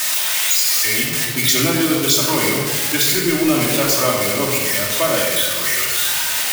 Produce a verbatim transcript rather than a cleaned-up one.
El Diccionario del Desarrollo describe una metáfora biológica para el desarrollo.